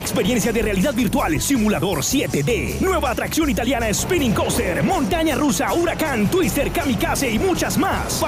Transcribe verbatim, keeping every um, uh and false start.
Experiencia de realidad virtual Simulador siete D. Nueva atracción italiana Spinning Coaster, montaña rusa, huracán, twister, kamikaze y muchas más.